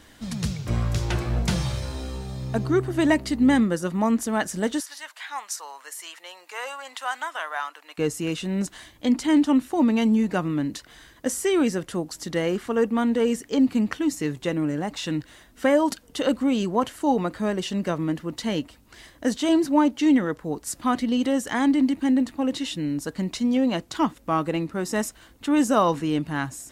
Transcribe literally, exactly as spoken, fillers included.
A group of elected members of Montserrat's Legislative Council this evening go into another round of negotiations intent on forming a new government. A series of talks today followed Monday's inconclusive general election, failed to agree what form a coalition government would take. As James White Junior reports, party leaders and independent politicians are continuing a tough bargaining process to resolve the impasse.